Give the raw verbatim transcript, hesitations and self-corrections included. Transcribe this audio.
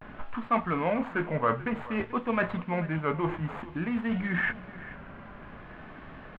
Tout simplement, c'est qu'on va baisser automatiquement déjà d'office les aigus